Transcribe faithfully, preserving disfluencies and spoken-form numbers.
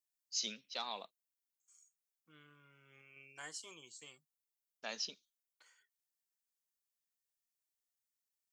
行，想好了。嗯，男性女性？男性。